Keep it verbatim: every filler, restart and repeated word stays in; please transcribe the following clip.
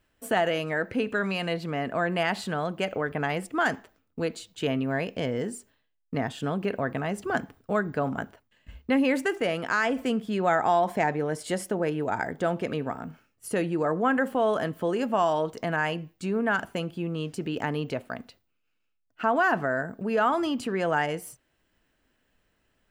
setting or paper management or National Get Organized Month, which January is National Get Organized Month or Go Month. Now, here's the thing. I think you are all fabulous just the way you are. Don't get me wrong. So you are wonderful and fully evolved, and I do not think you need to be any different. However, we all need to realize